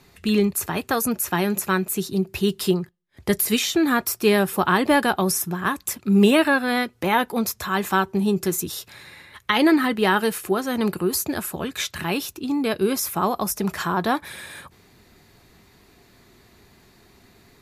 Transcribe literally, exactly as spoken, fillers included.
spielen zweitausendzweiundzwanzig in Peking. Dazwischen hat der Vorarlberger aus Waadt mehrere Berg- und Talfahrten hinter sich. Eineinhalb Jahre vor seinem größten Erfolg streicht ihn der Ö S V aus dem Kader.